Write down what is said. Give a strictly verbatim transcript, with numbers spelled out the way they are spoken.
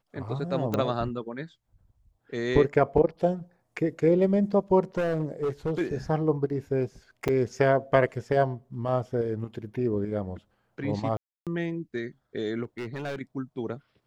Entonces Ah, estamos vale. trabajando con eso. Eh, Porque aportan, ¿qué, qué elemento aportan esos, pri- esas lombrices que sea, para que sean más eh, nutritivos, digamos? O más. Principalmente eh, lo que es en la agricultura.